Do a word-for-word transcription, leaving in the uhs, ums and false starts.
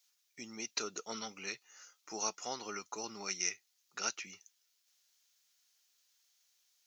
Une méthode en anglais pour apprendre le cornouaillais, gratuit.